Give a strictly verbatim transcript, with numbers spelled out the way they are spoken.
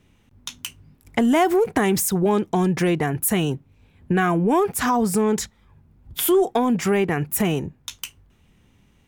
eleven times one hundred ten na one thousand two hundred ten.